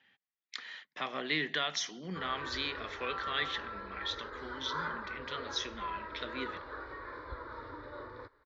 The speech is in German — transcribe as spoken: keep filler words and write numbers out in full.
Parallel dazu nahm sie erfolgreich an Meisterkursen und internationalen Klavierwettbewerben teil.